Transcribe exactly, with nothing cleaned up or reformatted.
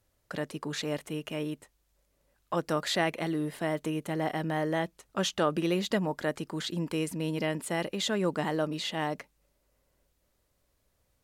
demokratikus értékeit. A tagság előfeltétele emellett a stabil és demokratikus intézményrendszer és a jogállamiság.